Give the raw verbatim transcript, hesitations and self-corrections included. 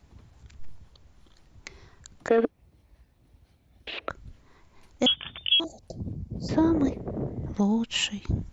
самый лучший